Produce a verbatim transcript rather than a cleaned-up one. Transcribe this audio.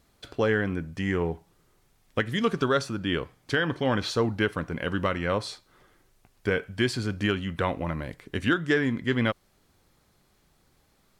player in the deal, like if you look at the rest of the deal, Terry McLaurin is so different than everybody else that this is a deal you don't want to make. If you're getting giving up